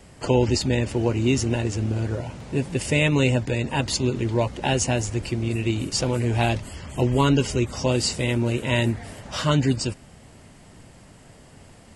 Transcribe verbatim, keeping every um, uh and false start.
Call this man for what he is, and that is a murderer. The, the family have been absolutely rocked, as has the community. Someone who had a wonderfully close family and hundreds of